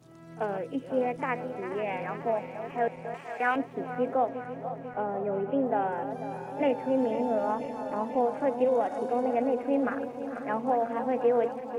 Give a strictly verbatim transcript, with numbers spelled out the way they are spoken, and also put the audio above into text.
呃一些大企业，然后还有央企机构，呃有一定的内推名额，然后会给我提供那个内推码，然后还会给我